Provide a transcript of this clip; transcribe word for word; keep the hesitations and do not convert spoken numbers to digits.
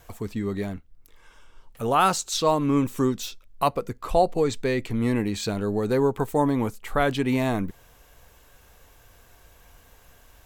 with you again. I last saw Moonfruits up at the Colpoys Bay Community Centre, where they were performing with Tragedy Ann.